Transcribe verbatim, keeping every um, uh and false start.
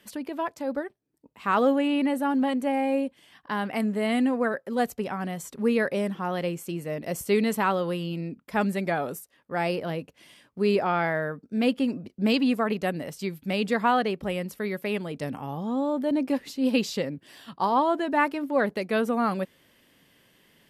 First week of October. Halloween is on Monday. Um, and then we're, let's be honest, we are in holiday season as soon as Halloween comes and goes, right? Like we are making, maybe you've already done this. You've made your holiday plans for your family, done all the negotiation, all the back and forth that goes along with.